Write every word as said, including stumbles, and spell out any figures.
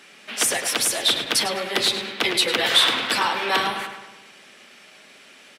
Sex obsession, television, intervention, cottonmouth.